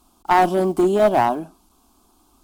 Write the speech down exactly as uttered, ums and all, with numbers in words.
arrenderar